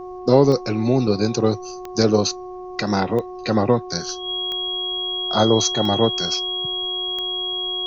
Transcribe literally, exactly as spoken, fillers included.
todo el mundo dentro de los camaro- camarotes. A los camarotes.